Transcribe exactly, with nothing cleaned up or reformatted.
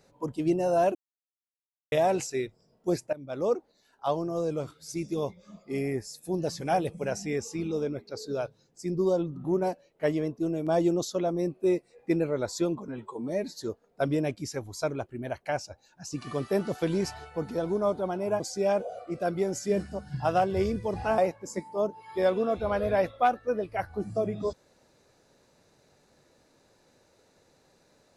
porque viene a dar realce, puesta en valor a uno de los sitios eh, fundacionales, por así decirlo, de nuestra ciudad. Sin duda alguna, calle veintiuno de mayo no solamente tiene relación con el comercio, también aquí se esbozaron las primeras casas. Así que contento, feliz, porque de alguna u otra manera asociar y también, cierto, a darle importancia a este sector que de alguna u otra manera es parte del casco histórico.